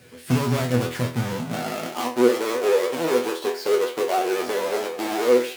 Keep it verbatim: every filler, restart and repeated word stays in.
you're going to the truck now. Uh, operator or logistics service provider is the worst.